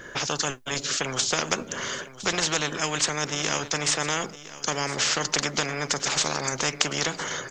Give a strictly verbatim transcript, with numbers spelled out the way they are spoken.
حاططها ليك في المستقبل. بالنسبة للأول سنة دي أو تاني سنة، طبعا مش شرط جدا إن أنت تحصل على نتائج كبيرة،